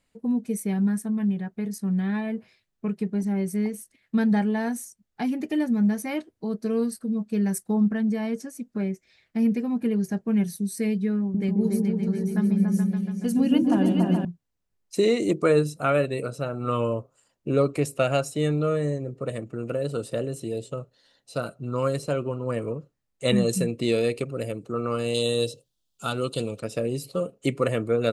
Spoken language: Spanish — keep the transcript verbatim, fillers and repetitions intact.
como que sea más a manera personal, porque pues a veces mandarlas, hay gente que las manda a hacer, otros como que las compran ya hechas y pues hay gente como que le gusta poner su sello de gusto, entonces también es, es muy rentable, la verdad. Sí, y pues, a ver, di- o sea, no, lo que estás haciendo en, por ejemplo, en redes sociales y eso, o sea, no es algo nuevo, en el Ujú. sentido de que, por ejemplo, no es algo que nunca se ha visto, y por ejemplo, en